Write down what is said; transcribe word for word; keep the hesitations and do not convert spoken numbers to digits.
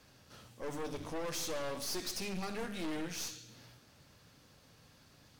Over the course of sixteen hundred years,